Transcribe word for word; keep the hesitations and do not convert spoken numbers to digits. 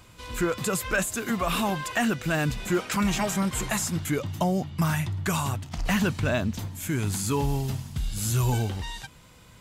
Für das Beste überhaupt. Elleplant. Für kann ich aufhören zu essen. Für oh my God. Elleplant. Für so, so